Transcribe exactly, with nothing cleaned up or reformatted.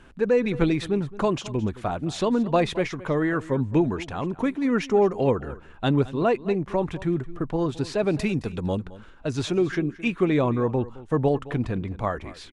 The baby policeman, Constable McFadden, summoned by special courier from Boomerstown, quickly restored order, and with lightning promptitude proposed the seventeenth of the month as a solution equally honourable for both contending parties.